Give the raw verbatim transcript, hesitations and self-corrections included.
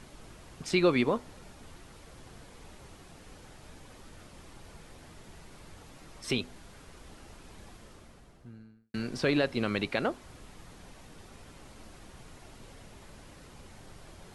¿Sigo vivo? Sí. Mm, ¿Soy latinoamericano?